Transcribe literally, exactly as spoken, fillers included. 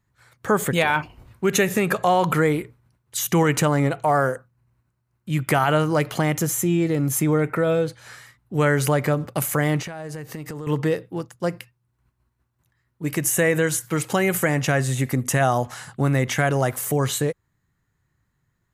perfectly. Yeah. Which I think all great storytelling and art, you gotta like plant a seed and see where it grows. Whereas like a, a franchise, I think a little bit with like, we could say there's there's plenty of franchises you can tell when they try to like force it